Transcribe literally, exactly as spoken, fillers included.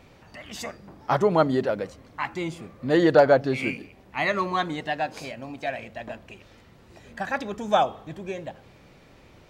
Attention. Ate omwami yeetaaga ki? Attention. Naye yeetaaga attention. Eh, ayina n'omwami yeetaaga care n'omukyala yeetaaga care. Kakati bwe tuvaawo ne tugenda